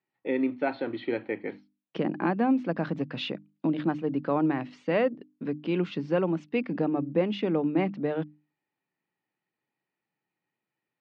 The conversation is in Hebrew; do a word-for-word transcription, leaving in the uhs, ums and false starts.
נמצא שם בשביל הטקס. כן, אדמס לקח את זה קשה. הוא נכנס לדיכאון מההפסד, וכאילו שזה לא מספיק, גם הבן שלו מת בערך